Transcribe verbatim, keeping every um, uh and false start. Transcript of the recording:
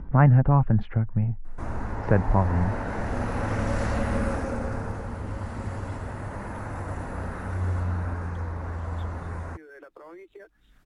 "Mine hath often struck me," said Pauline.